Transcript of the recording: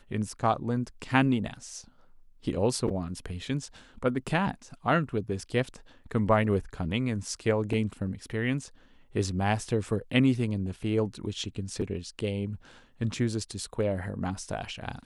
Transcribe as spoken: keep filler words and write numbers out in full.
in Scotland, canniness. He also wants patience, but the cat, armed with this gift, combined with cunning and skill gained from experience, is master for anything in the field which she considers game and chooses to square her mustache at.